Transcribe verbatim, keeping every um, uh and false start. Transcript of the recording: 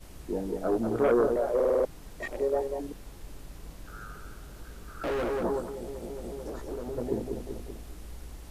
يعني أو من رأيك أول